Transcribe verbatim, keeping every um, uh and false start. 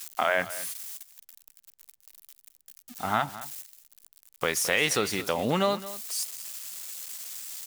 A ver. Ajá. Pues seis, Osito. Uno.